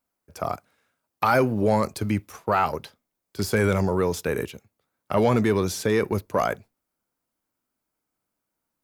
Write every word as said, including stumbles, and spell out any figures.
taught. I want to be proud to say that I'm a real estate agent. I want to be able to say it with pride.